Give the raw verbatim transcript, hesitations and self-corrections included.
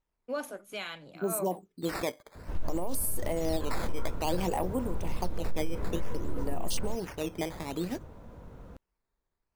وسط يعني، اه. بالظبط بالظبط. خلاص، آه تقطعيها الاول وتروحي حاطه شويه فلفل اسمر وشويه ملح عليها.